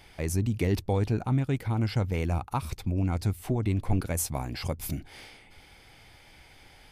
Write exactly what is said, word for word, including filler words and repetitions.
die Geldbeutel amerikanischer Wähler acht Monate vor den Kongresswahlen schröpfen.